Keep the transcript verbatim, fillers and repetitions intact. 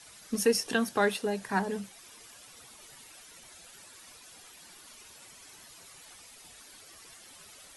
Não sei se o transporte lá é caro.